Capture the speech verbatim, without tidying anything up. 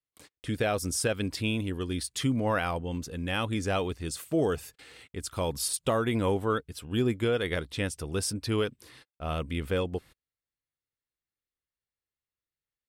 two thousand seventeen, he released two more albums, and now he's out with his fourth. It's called Starting Over. It's really good. I got a chance to listen to it. Uh, it'll be available